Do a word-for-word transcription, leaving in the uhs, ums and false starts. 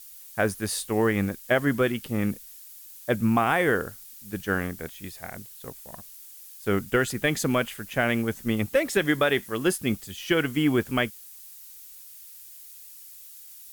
has this story and that everybody can admire the journey that she's had so far. So, Darcy, thanks so much for chatting with me. And thanks, everybody, for listening to Show to V with Mike.